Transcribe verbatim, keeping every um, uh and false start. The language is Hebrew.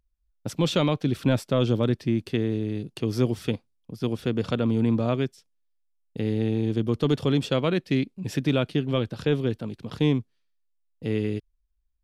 אז כמו שאמרתי לפני הסטאז' עבדתי כ... כעוזר רופא, עוזר רופא באחד המיונים בארץ, ובאותו בית חולים שעבדתי, ניסיתי להכיר כבר את החבר'ה, את המתמחים,